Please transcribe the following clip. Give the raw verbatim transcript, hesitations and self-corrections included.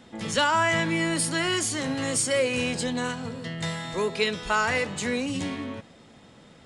'Cause I am useless in this age and a broken pipe dream.